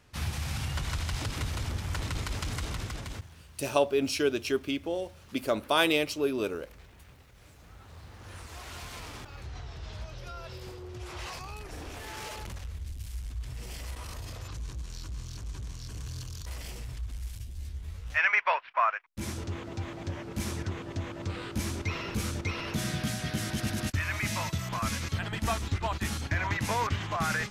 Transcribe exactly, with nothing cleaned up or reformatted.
to help ensure that your people become financially literate. Enemy boat spotted. Enemy boat spotted. Enemy boat spotted. Enemy boat spotted.